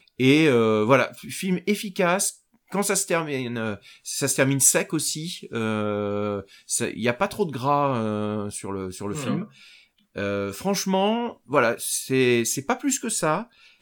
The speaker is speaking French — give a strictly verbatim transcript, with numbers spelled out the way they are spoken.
Et euh, voilà, film efficace. Quand ça se termine, ça se termine sec aussi. Euh, il y a pas trop de gras euh, sur le sur le mmh. film. Euh, franchement, voilà, c'est c'est pas plus que ça.